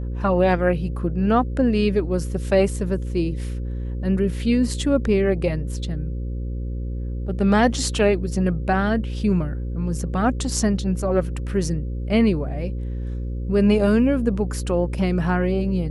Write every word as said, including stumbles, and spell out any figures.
However, he could not believe it was the face of a thief, and refused to appear against him. But the magistrate was in a bad humour, and was about to sentence Oliver to prison anyway, when the owner of the bookstall came hurrying in.